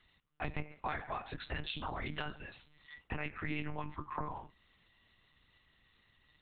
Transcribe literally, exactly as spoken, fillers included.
I make a Firefox extension that already does this, and I created one for Chrome.